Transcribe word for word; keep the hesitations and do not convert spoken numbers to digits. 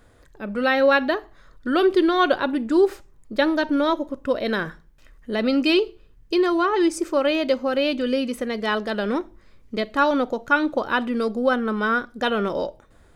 Abdoulaye Wade lomtinoɗo Abdou Diouf jangatnoko ko to ena Lamine Gueye ina wawi siforede horejo leydi Sénégal gadano nde tawno ko kanko ardino gouvernement gadano o